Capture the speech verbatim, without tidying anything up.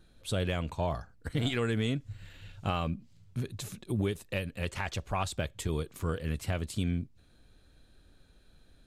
upside down car. You know what I mean? Um, with and attach a prospect to it for and have a team